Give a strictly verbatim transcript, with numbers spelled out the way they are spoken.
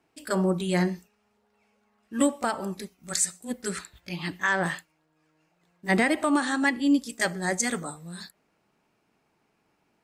kemudian lupa untuk bersekutu dengan Allah. Nah, dari pemahaman ini kita belajar bahwa